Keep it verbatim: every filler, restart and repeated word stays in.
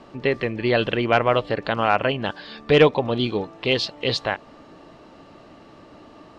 tendría el rey bárbaro cercano a la reina, pero como digo que es esta